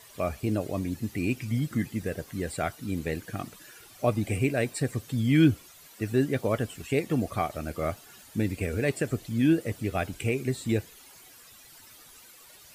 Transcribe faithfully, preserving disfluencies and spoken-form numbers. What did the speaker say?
fra hen over midten. Det er ikke ligegyldigt, hvad der bliver sagt i en valgkamp. Og vi kan heller ikke tage for givet, det ved jeg godt, at Socialdemokraterne gør, men vi kan jo heller ikke tage for givet, at de radikale siger,